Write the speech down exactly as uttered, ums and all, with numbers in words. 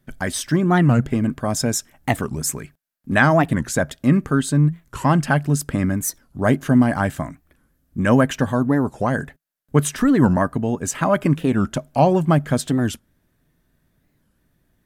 I streamlined my payment process effortlessly. Now I can accept in-person, contactless payments right from my iPhone. No extra hardware required. What's truly remarkable is how I can cater to all of my customers.